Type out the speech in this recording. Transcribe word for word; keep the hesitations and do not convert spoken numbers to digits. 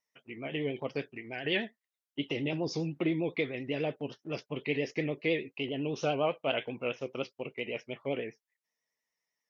la primaria, iba en cuarto de primaria, y teníamos un primo que vendía la por- las porquerías que no que, que ya no usaba para comprarse otras porquerías mejores.